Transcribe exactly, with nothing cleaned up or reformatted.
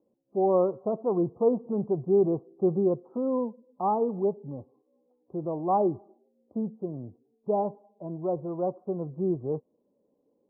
for such a replacement of Judas to be a true eyewitness to the life, teachings, death, and resurrection of Jesus,